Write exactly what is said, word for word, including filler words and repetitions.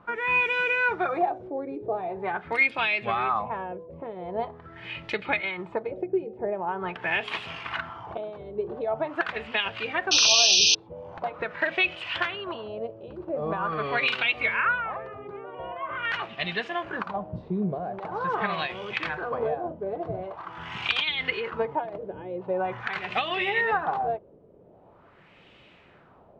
But we have forty flies. Yeah, forty flies. Wow. We have ten to put in. So basically, you turn him on like this, and he opens up his mouth. You have to launch like the perfect timing into his oh. mouth before he bites you. Ah! And he doesn't open his mouth too much. No, it's just kind of like halfway out. A little bit. And it, look how his eyes, they like kind of. Oh yeah. Like,